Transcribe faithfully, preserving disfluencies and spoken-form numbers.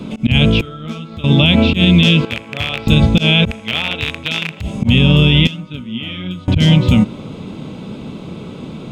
Natural selection is the process that got it done. Millions of years turn some